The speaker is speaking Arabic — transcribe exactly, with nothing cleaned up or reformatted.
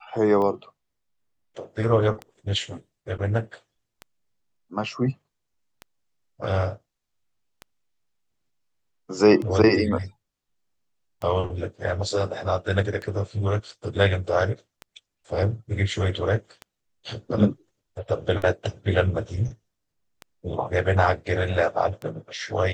هي برضه. طب ايه رأيك نشوي جايب منك؟ مشوي. آه. زي زي ايه نودي. مثلا؟ اقول لك يعني مثلا احنا عندنا كده كده في وراك في الثلاجة انت عارف. فاهم، نجيب شوية وراك، خد بالك، مم. نتبلها التتبيلة المتينة، ونروح جايبينها على الجريل يا معلم شوية